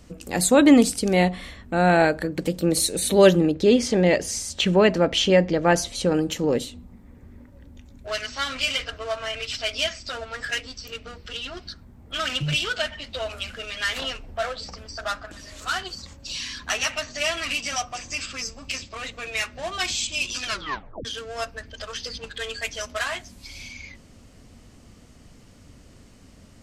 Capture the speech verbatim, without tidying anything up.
особенностями, как бы такими сложными кейсами, с чего это вообще для вас все началось? Ой, на самом деле это была моя мечта детства. У моих родителей был приют, ну не приют, а питомник именно. Они породистыми собаками занимались. А я постоянно видела посты в Фейсбуке с просьбами о помощи именно животных, потому что их никто не хотел брать.